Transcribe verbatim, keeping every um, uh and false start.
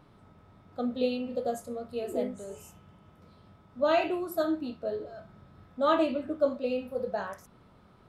complain to the customer care yes. centers. Why do some people uh, not able to complain for the bats?